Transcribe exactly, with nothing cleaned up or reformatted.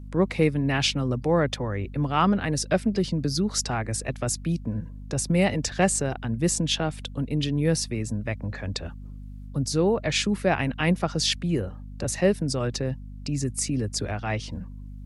Brookhaven National Laboratory im Rahmen eines öffentlichen Besuchstages etwas bieten, das mehr Interesse an Wissenschaft und Ingenieurswesen wecken könnte. Und so erschuf er ein einfaches Spiel, das helfen sollte, diese Ziele zu erreichen.